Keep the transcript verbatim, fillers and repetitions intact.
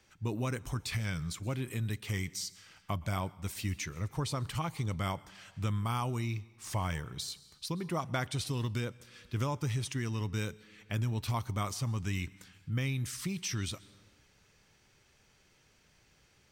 but what it portends, what it indicates about the future. And of course, I'm talking about the Maui fires. So let me drop back just a little bit, develop the history a little bit, and then we'll talk about some of the main features